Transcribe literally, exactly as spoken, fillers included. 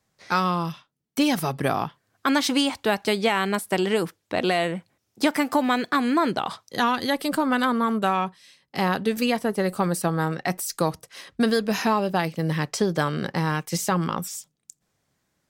Ja, ah, det var bra. Annars vet du att jag gärna ställer upp. Eller jag kan komma en annan dag. Ja, jag kan komma en annan dag. Eh, du vet att det kommer som en, ett skott. Men vi behöver verkligen den här tiden eh, tillsammans.